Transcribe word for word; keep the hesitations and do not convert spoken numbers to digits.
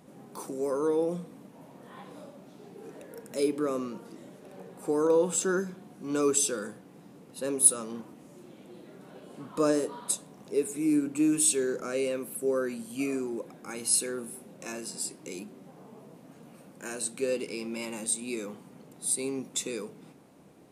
Quarrel, Abram Quarrelser, no sir, Samsung. But if you do, sir, I am for you. I serve as a as good a man as you. Scene two.